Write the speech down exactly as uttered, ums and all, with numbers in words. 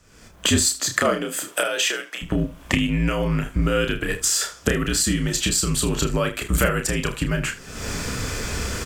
just kind of uh, showed people the non-murder bits, they would assume it's just some sort of like verite documentary.